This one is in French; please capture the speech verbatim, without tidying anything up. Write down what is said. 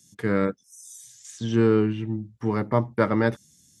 Donc, heu, je je ne pourrais pas me permettre